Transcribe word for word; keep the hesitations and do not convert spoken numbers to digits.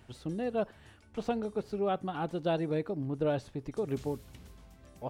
सुन्ने र प्रसङ्गको सुरुवातमा आज जारी भएको मुद्रास्फीतिको रिपोर्ट